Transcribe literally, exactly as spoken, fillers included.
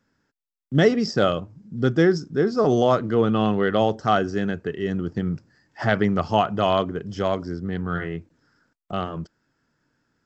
Maybe so, but there's there's a lot going on where it all ties in at the end with him having the hot dog that jogs his memory. Um,